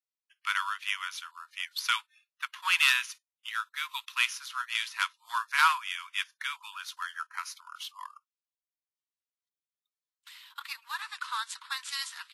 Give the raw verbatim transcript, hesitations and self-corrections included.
but a review is a review. So the point is, your Google Places reviews have more value if Google is where your customers are. Okay, what are the consequences of